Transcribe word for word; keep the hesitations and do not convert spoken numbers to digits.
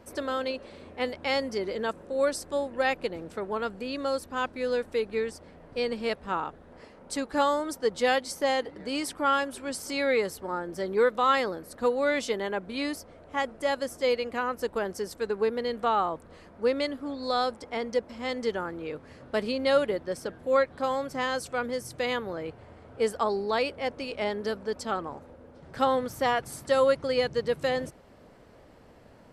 testimony and ended in a forceful reckoning for one of the most popular figures in hip-hop. To Combs, the judge said these crimes were serious ones, and your violence, coercion, and abuse had devastating consequences for the women involved, women who loved and depended on you. But he noted the support Combs has from his family is a light at the end of the tunnel. Combs sat stoically at the defense